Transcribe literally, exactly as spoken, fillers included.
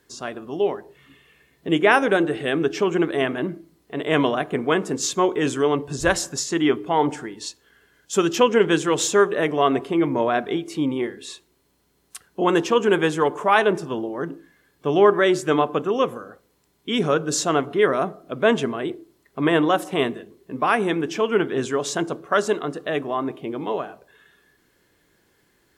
the sight of the Lord. And he gathered unto him the children of Ammon and Amalek, and went and smote Israel, and possessed the city of palm trees. So the children of Israel served Eglon the king of Moab eighteen years. But when the children of Israel cried unto the Lord, the Lord raised them up a deliverer, Ehud the son of Gera, a Benjamite, a man left-handed. And by him the children of Israel sent a present unto Eglon the king of Moab.